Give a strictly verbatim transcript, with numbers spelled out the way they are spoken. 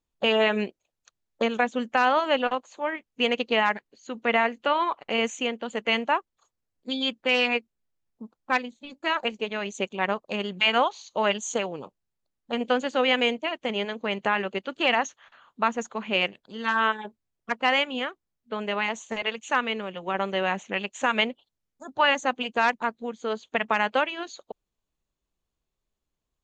Em, el resultado del Oxford tiene que quedar súper alto, es ciento setenta, y te califica el que yo hice, claro, el B dos o el C uno. Entonces, obviamente, teniendo en cuenta lo que tú quieras, vas a escoger la academia donde vayas a hacer el examen o el lugar donde vayas a hacer el examen. Tú puedes aplicar a cursos preparatorios